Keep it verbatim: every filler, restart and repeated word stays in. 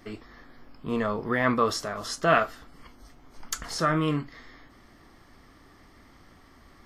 you know, Rambo style stuff. So I mean,